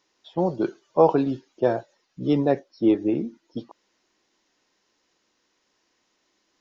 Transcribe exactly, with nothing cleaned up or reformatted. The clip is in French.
Son de Orlika Yenakieva qui